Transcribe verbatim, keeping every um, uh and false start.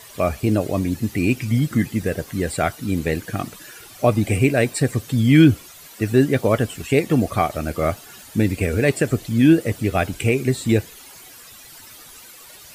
fra hen over midten. Det er ikke ligegyldigt, hvad der bliver sagt i en valgkamp. Og vi kan heller ikke tage for givet, det ved jeg godt, at Socialdemokraterne gør, men vi kan jo heller ikke tage for givet, at de radikale siger,